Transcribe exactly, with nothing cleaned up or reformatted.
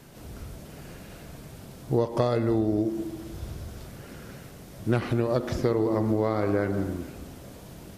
وقالوا نحن أكثر أموالا